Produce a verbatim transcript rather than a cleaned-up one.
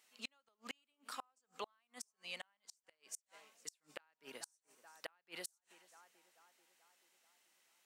You know, the leading cause of blindness in the United States is from diabetes. Diabetes.